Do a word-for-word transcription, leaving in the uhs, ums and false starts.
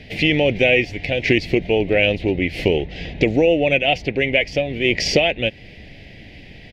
A few more days, the country's football grounds will be full. The Roar wanted us to bring back some of the excitement